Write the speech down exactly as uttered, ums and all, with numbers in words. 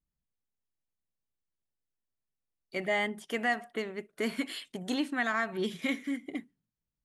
ايه ده؟ انت كده بت... بت... بتجيلي في ملعبي.